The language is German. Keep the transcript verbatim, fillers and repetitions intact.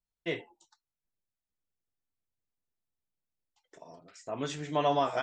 Okay. Boah, das, da muss ich mich mal noch mal